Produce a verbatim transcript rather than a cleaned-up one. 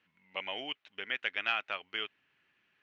במהות באמת הגנה אתה הרבה יותר